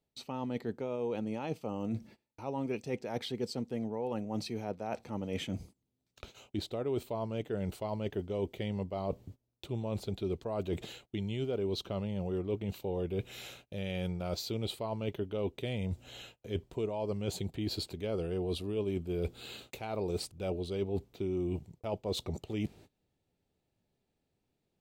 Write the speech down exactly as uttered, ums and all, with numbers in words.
FileMaker Go and the iPhone. How long did it take to actually get something rolling once you had that combination? We started with FileMaker, and FileMaker Go came about two months into the project. We knew that it was coming, and we were looking forward to it. And as soon as FileMaker Go came, it put all the missing pieces together. It was really the catalyst that was able to help us complete